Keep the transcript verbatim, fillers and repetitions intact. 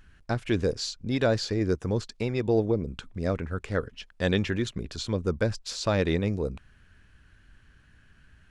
After this, need I say that the most amiable of women took me out in her carriage, and introduced me to some of the best society in England.